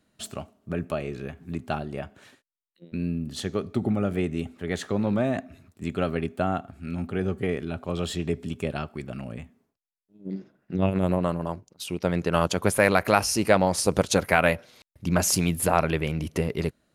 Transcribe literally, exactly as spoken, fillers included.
nostro bel paese, l'Italia. Mm, seco- tu come la vedi? Perché secondo me, ti dico la verità, non credo che la cosa si replicherà qui da noi. No, no, no, no, no, no, assolutamente no. Cioè, questa è la classica mossa per cercare di massimizzare le vendite e le